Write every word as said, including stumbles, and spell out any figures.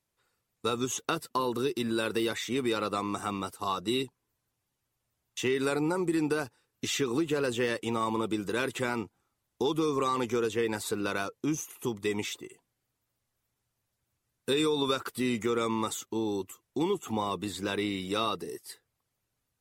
və vüsət aldığı illərdə yaşayıb yaradan Məhəmməd Hadi, şeirlərindən birində işıqlı gələcəyə inamını bildirərkən, o dövranı görəcək nəsillərə üz tutub demişdi. Ey ol vəqti görən məsud, unutma bizləri yad et.